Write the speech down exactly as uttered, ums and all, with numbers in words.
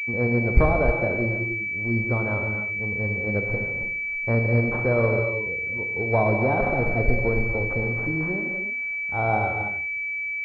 and in the product that we've, we've gone out and, and, and obtained. And, and so, while yes, I, I think we're in full change season, uh,